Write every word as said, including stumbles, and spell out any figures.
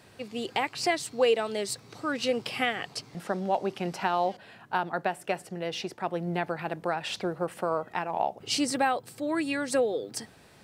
The excess weight on this Persian cat. From what we can tell, um, our best guesstimate is she's probably never had a brush through her fur at all. She's about four years old.